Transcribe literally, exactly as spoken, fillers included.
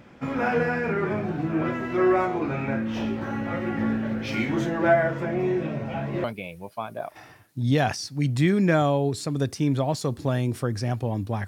That letter with the rumbling that she, she was a rare thing. Run game, we'll find out. Yes, we do know some of the teams also playing, for example, on Black